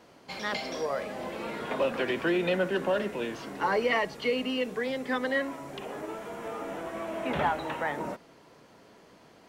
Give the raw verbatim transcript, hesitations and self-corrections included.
Not to worry. Club thirty-three, name of your party, please. Uh, yeah, it's J D and Brian coming in. two thousand friends.